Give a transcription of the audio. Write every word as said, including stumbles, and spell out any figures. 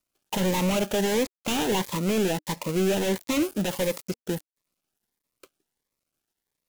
Con la muerte de esta, la familia Sacovilla del Son dejó de existir.